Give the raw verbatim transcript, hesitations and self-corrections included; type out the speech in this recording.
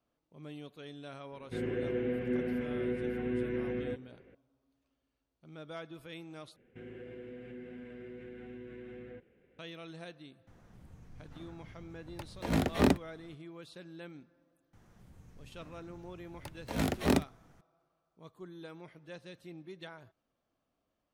ومن يطع الله ورسوله فقد فاز فوزا عظيما. أما بعد، فإن خير الهدي هدي محمد صلى الله عليه وسلم، وشر الأمور محدثاتها، وكل محدثة بدعة،